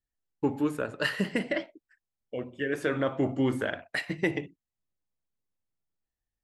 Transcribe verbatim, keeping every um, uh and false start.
Pupusas. ¿O quieres ser una pupusa?